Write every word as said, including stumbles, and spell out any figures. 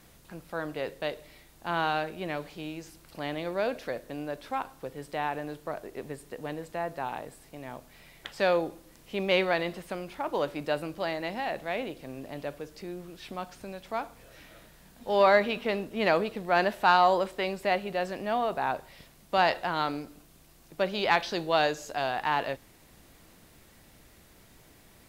confirmed it, but uh, you know, he's planning a road trip in the truck with his dad and his brother when his dad dies, you know. So he may run into some trouble if he doesn't plan ahead, right? He can end up with two schmucks in the truck. Or he can, you know, he could run afoul of things that he doesn't know about. But, um, but he actually was uh, at a